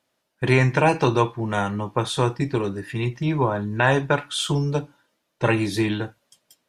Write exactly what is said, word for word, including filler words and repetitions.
Rientrato dopo un anno, passò a titolo definitivo al Nybergsund Trysil.